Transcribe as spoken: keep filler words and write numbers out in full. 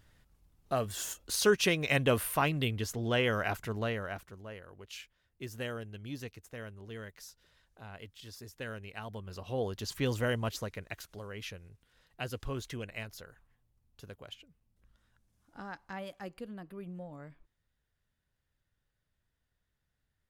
of searching and of finding just layer after layer after layer, which is there in the music, it's there in the lyrics, uh, it just is there in the album as a whole. It just feels very much like an exploration as opposed to an answer to the question. Uh, I, I couldn't agree more.